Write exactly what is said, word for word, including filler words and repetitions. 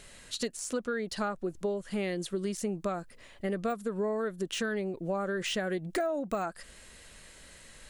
its slippery top with both hands, releasing Buck, and above the roar of the churning water shouted, "Go, Buck!"